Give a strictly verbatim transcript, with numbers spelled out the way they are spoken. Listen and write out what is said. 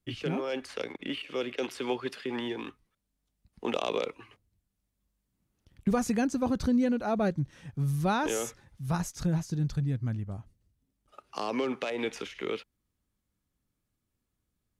Ich kann ja? nur eins sagen, ich war die ganze Woche trainieren und arbeiten. Du warst die ganze Woche trainieren und arbeiten. Was, ja. was tra- hast du denn trainiert, mein Lieber? Arme und Beine zerstört.